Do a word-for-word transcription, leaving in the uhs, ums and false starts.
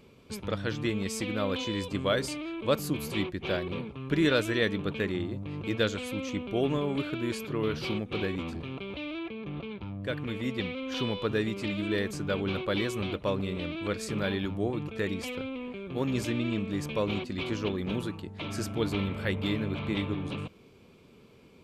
Прохождения сигнала через девайс в отсутствии питания, при разряде батареи и даже в случае полного выхода из строя шумоподавителя. Как мы видим, шумоподавитель является довольно полезным дополнением в арсенале любого гитариста. Он незаменим для исполнителей тяжелой музыки с использованием хайгейновых перегрузов.